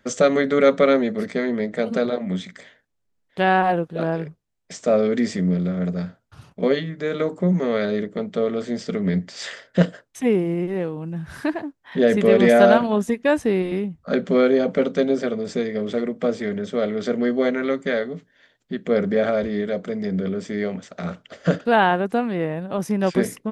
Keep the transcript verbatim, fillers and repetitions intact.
Está muy dura para mí porque a mí me encanta la música. Claro, Ah, eh, claro. Está durísimo, la verdad. Hoy de loco me voy a ir con todos los instrumentos. Sí, de una. Y ahí Si te gusta la podría, música, sí. ahí podría pertenecer, no sé, digamos, a agrupaciones o algo, ser muy bueno en lo que hago y poder viajar y ir aprendiendo los idiomas. Ah, Claro, también. O si no, pues sí.